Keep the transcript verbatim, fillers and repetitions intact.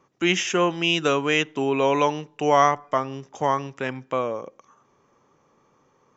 please show me the way to Loyang Tua Pek Kong Temple